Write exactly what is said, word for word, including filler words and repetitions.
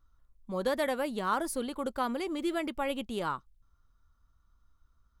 மொத தடவ யாரும் சொல்லிக் கொடுக்காமலே மிதிவண்டி பழகிட்டியா?